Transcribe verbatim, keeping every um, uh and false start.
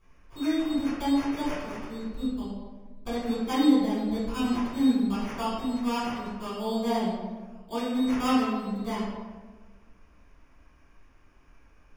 You're to dispense justice to the people, but have defended them to punish him by stopping classes the whole day, or even starving them to death.